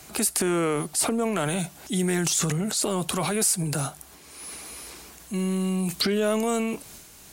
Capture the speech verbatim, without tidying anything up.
팟캐스트 설명란에 이메일 주소를 써놓도록 하겠습니다. 음, 분량은